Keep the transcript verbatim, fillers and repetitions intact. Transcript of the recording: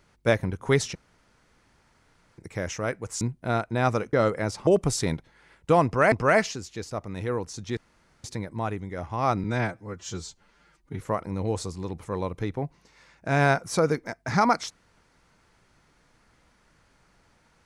back into question the cash rate with uh, now that it go as four percent. Don Brash, Brash is just up in the Herald suggesting it might even go higher than that, which is pretty frightening the horses a little for a lot of people. Uh, so the, how much